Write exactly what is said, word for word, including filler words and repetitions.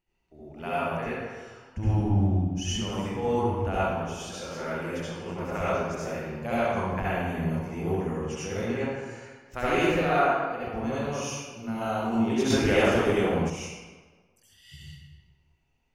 λάβατε του συνολικού τάγματος της Αυστραλίας, όπως μεταφράζεται στα ελληνικά, Companion of the Order of Australia. Θα ήθελα επομένως να μου μιλήσετε για αυτό το γεγονός.